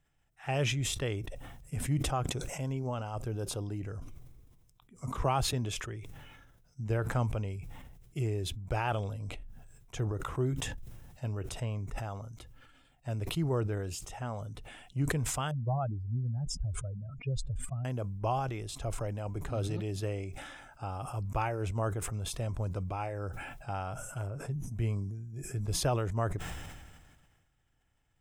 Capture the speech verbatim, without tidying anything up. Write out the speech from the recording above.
as you state, if you talk to anyone out there that's a leader across industry, their company is battling to recruit and retain talent. And the key word there is talent. You can find bodies, and even that's tough right now. Just to find a body is tough right now because mm-hmm. it is a uh, a buyer's market from the standpoint the buyer uh, uh, being the seller's market.